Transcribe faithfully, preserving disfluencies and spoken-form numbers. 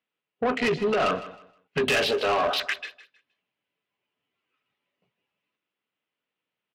"What is love?" the desert asked.